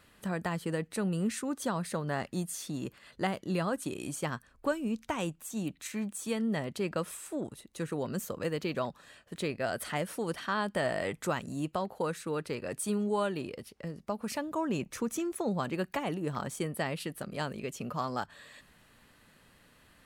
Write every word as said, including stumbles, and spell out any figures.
到大学的郑明书教授呢，一起来了解一下关于代际之间的这个富，就是我们所谓的这种这个财富它的转移，包括说这个金窝里呃，包括山沟里出金凤凰这个概率哈，现在是怎么样的一个情况了。